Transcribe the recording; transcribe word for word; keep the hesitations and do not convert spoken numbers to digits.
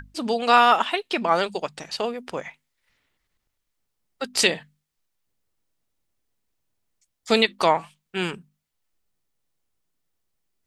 그래서 뭔가 할 게 많을 것 같아, 서귀포에. 그치? 그니까, 응.